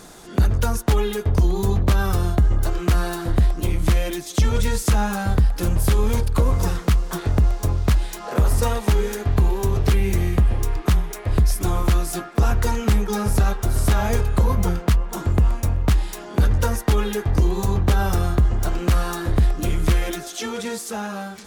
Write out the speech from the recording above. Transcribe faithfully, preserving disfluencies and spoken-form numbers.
На танцполе клуба она не верит в чудеса. Танцует кукла, розовые кудри, снова заплаканные глаза, кусают губы. На танцполе клуба она не верит в чудеса.